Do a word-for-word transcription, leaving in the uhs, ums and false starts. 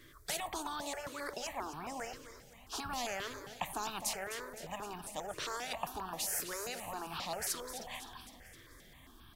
They don't belong anywhere either, really. Here I am, a Thyatirian living in Philippi, a former slave running a household.